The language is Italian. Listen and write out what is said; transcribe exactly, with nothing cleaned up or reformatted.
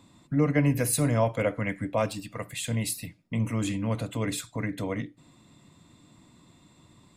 L'organizzazione opera con equipaggi di professionisti, inclusi nuotatori soccorritori.